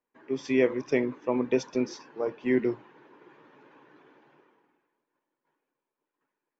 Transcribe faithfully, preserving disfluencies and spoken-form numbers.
to see everything from a distance like you do.